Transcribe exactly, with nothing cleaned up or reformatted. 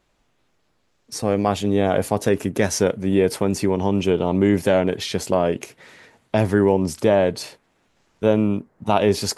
So imagine, yeah, if I take a guess at the year twenty-one hundred and I move there and it's just like everyone's dead, then that is just